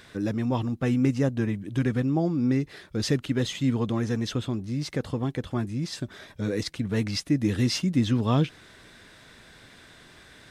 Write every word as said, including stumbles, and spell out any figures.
La mémoire non pas immédiate de l'événement, mais celle qui va suivre dans les années soixante-dix, quatre-vingts, quatre-vingt-dix. Est-ce qu'il va exister des récits, des ouvrages ?